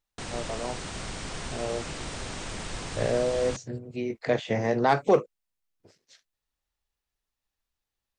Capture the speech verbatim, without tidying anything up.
हाँ, बताओ। अ, अ, संगीत का शहर नागपुर।